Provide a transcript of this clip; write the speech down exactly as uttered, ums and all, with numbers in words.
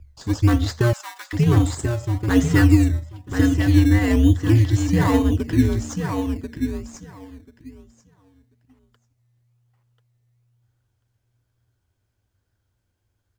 fosse uma distração, tem uma distração, mas se a mina é muito prejudicial, é prejudicial, é prejudicial.